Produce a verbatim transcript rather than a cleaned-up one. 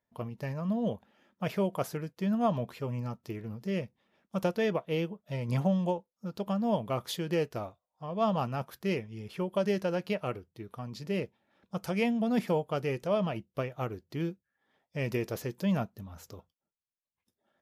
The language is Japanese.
とかみたいなのを、まあ、評価するっていうのが目標になっているので、まあ、例えば英語、えー、日本語とかの学習データはまあなくて、評価データだけあるっていう感じで、まあ、多言語の評価データはまあいっぱいあるっていうデータセットになってますと。